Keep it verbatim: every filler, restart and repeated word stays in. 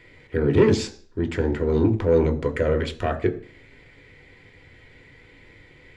"Here it is," returned Toline, pulling a book out of his pocket.